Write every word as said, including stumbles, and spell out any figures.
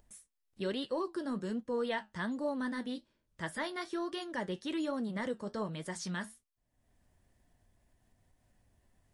より多くの文法や単語を学び、多彩な表現ができるようになることを目指します。